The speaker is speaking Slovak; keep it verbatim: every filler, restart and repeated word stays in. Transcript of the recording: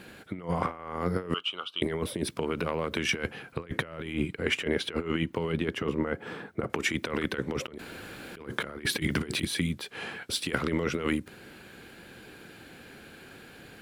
No a väčšina z tých nemocníc povedala, že lekári ešte nesťahujú výpovede, čo sme napočítali, tak možno lekári z tých dvetisíc stiahli možno výpovede.